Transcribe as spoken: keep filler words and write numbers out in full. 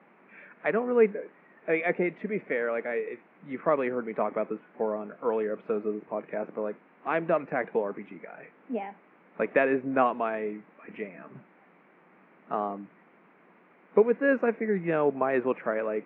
I don't really... I mean, okay, to be fair, like, I you've probably heard me talk about this before on earlier episodes of this podcast, but, like, I'm not a tactical R P G guy. Yeah. Like, that is not my, my jam. Um, but with this, I figured, you know, might as well try it. Like,